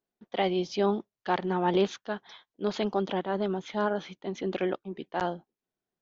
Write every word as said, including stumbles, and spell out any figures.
tradición carnavalesca, no se encontrará demasiada resistencia entre los invitados.